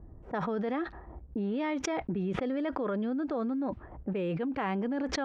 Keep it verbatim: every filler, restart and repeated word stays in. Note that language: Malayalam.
സഹോദരാ, ഈ ആഴ്ച ഡീസൽ വില കുറഞ്ഞു എന്ന് തോന്നുന്നു. വേഗം ടാങ്ക് നിറച്ചോ.